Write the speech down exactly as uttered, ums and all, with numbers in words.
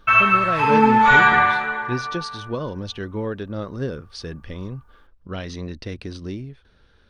"From what I read in the papers, it is just as well Mister Gore did not live," said Payne, rising to take his leave.